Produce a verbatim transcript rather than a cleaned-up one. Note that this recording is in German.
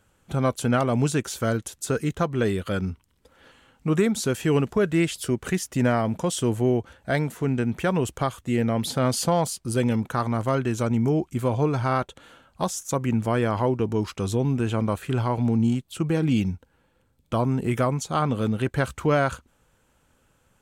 internationaler Musikswelt zu etablieren. Nodem se fir une puer Deeg zu Pristina am Kosovo eng vun den Pianospartien am Saint-Saëns segem Carnaval des Animaux iwwerholl hat, ass Sabine Weier hauderbochter Sondech an der Philharmonie zu Berlin. Dann e ganz anderen Repertoire.